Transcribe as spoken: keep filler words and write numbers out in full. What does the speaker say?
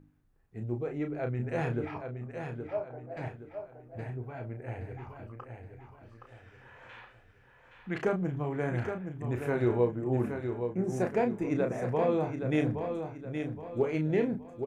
انه بقى يبقى من اهل الحق من اهل الحق من اهل الحق نحن بقى من اهل الحق من اهل الحق. نكمل مولانا النفاري وهو بيقول: إن سكنت إلى العبارة نمت، وإن نمت